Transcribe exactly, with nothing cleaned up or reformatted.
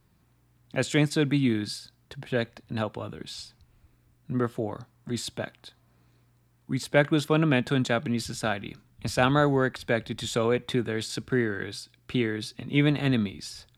as strengths would be used to protect and help others. Number four, respect. Respect was fundamental in Japanese society, and samurai were expected to show it to their superiors, peers, and even enemies.